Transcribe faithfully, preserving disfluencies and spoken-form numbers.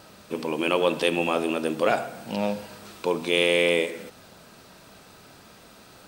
que por lo menos aguantemos más de una temporada. No. Porque